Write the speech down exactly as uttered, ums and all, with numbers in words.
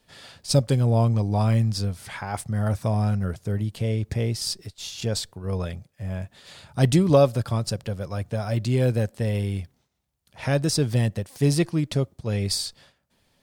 something along the lines of half marathon or thirty K pace. It's just grueling. Uh, I do love the concept of it. Like the idea that they had this event that physically took place